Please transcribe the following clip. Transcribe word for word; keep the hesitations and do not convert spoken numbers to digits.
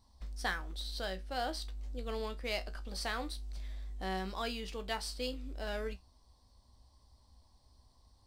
sounds. So first, you're going to want to create a couple of sounds. Um, I used Audacity. Uh, really